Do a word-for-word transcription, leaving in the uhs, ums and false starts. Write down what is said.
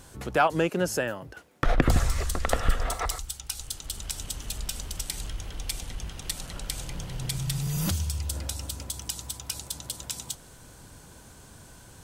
without making a sound.